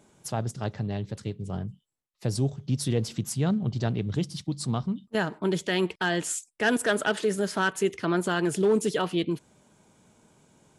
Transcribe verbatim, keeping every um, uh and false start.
zwei bis drei Kanälen vertreten sein. Versuch, die zu identifizieren und die dann eben richtig gut zu machen. Ja, und ich denke, als ganz, ganz abschließendes Fazit kann man sagen, es lohnt sich auf jeden Fall.